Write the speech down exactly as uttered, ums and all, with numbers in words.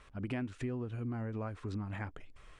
I began to feel that her married life was not happy.